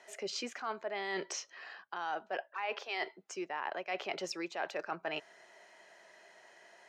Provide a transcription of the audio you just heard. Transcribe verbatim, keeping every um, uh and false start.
because she's confident, uh, but I can't do that. Like, I can't just reach out to a company.